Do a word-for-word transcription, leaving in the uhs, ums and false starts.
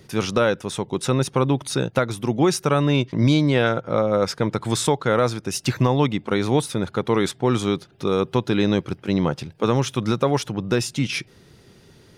утверждает высокую ценность продукции, так, с другой стороны, менее, скажем так, высокая развитость технологий производственных, которые использует тот или иной предприниматель. Потому что для того, чтобы достичь